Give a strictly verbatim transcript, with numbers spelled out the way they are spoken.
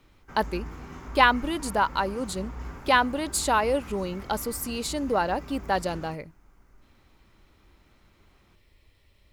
ਅਤੇ ਕੈਂਬਰਿਜ ਦਾ ਆਯੋਜਨ Cambridgeshire rowing association ਦੁਆਰਾ ਕੀਤਾ ਜਾਂਦਾ ਹੈ।